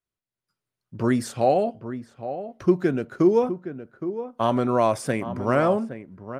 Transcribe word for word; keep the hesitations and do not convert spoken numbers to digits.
Breece Hall, Breece Hall, Puka Nacua, Puka Nacua, Amon-Ra Saint Brown, Saint Brown.